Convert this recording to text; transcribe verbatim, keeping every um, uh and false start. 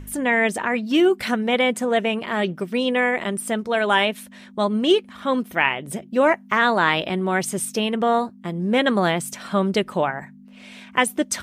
Listeners, are you committed to living a greener and simpler life? Well, meet Home Threads, your ally in more sustainable and minimalist home decor. As the